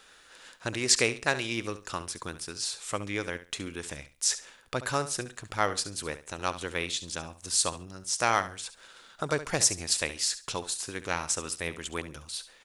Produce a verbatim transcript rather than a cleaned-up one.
and he escaped any evil consequences from the other two defects by constant comparisons with and observations of the sun and stars, and by pressing his face close to the glass of his neighbours' windows